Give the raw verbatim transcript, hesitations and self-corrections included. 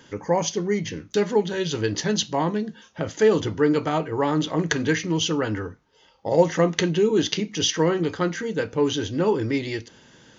across the region. Several days of intense bombing have failed to bring about Iran's unconditional surrender. All Trump can do is keep destroying a country that poses no immediate